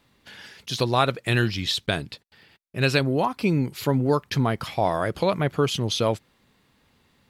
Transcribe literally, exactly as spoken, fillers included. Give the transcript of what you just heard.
Just a lot of energy spent. And as I'm walking from work to my car, I pull out my personal cell phone